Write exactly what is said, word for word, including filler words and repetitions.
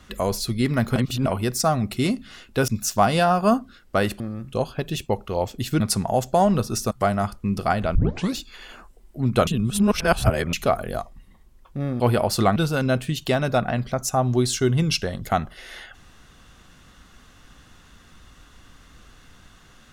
auszugeben, dann könnte ich Ihnen auch jetzt sagen, okay, das sind zwei Jahre, weil ich, mhm. doch, hätte ich Bock drauf. Ich würde zum Aufbauen, das ist dann Weihnachten drei dann möglich. Und dann müssen wir noch erleben. Geil, ja. Mhm. Brauche ja auch so lange, dass wir natürlich gerne dann einen Platz haben, wo ich es schön hinstellen kann.